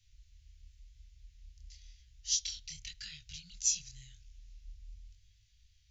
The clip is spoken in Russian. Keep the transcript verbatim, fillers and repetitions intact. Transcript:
что ты такая примитивная